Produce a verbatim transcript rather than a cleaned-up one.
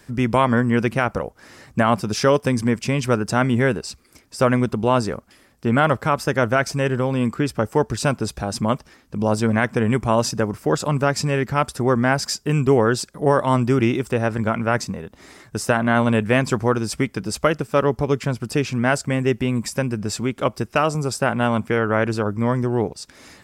B bomber near the Capitol. Now onto the show. Things may have changed by the time you hear this. Starting with de Blasio. The amount of cops that got vaccinated only increased by four percent this past month. De Blasio enacted a new policy that would force unvaccinated cops to wear masks indoors or on duty if they haven't gotten vaccinated. The Staten Island Advance reported this week that despite the federal public transportation mask mandate being extended this week, up to thousands of Staten Island ferry riders are ignoring the rules.